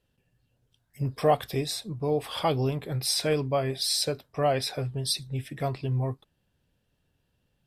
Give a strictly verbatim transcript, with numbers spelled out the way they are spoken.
In practice, both haggling and sale by set price have been significantly more common.